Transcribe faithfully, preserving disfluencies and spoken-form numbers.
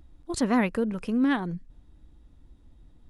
What a very good-looking man.